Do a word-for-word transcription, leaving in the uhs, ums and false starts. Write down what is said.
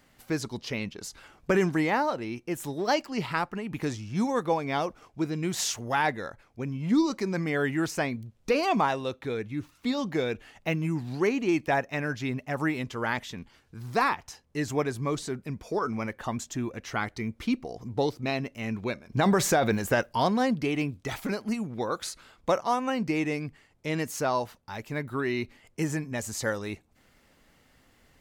physical changes. But in reality, it's likely happening because you are going out with a new swagger. When you look in the mirror, you're saying, damn, I look good. You feel good, and you radiate that energy in every interaction. That is what is most important when it comes to attracting people, both men and women. Number seven is that online dating definitely works, but online dating in itself, I can agree, isn't necessarily